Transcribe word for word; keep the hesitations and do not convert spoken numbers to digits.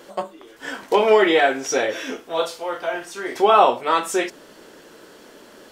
What more do you have to say? What's four times three? Twelve, not six.